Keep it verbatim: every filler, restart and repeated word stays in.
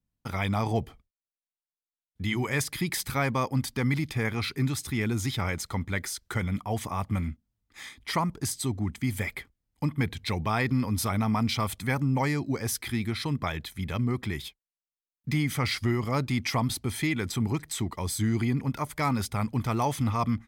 Rainer Rupp. Die U S-Kriegstreiber und der militärisch-industrielle Sicherheitskomplex können aufatmen. Trump ist so gut wie weg. Und mit Joe Biden und seiner Mannschaft werden neue U S-Kriege schon bald wieder möglich. Die Verschwörer, die Trumps Befehle zum Rückzug aus Syrien und Afghanistan unterlaufen haben,